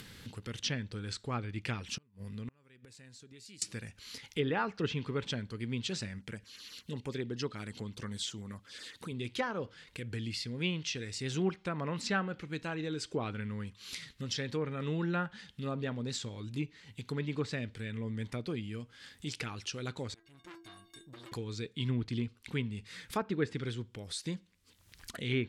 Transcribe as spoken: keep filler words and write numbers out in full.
cinque per cento delle squadre di calcio al mondo non avrebbe senso di esistere e l'altro cinque per cento che vince sempre non potrebbe giocare contro nessuno. Quindi è chiaro che è bellissimo vincere, si esulta, ma non siamo i proprietari delle squadre noi, non ce ne torna nulla, non abbiamo dei soldi e, come dico sempre, non l'ho inventato io, il calcio è la cosa più importante delle cose inutili. Quindi fatti questi presupposti e